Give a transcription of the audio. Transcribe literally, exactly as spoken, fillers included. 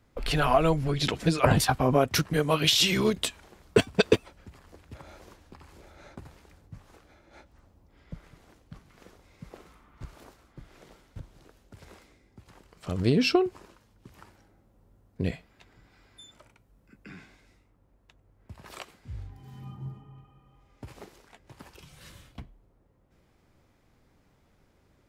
Keine Ahnung, wo ich das doch versammelt habe, aber tut mir immer richtig gut. Fahren wir hier schon? Nee.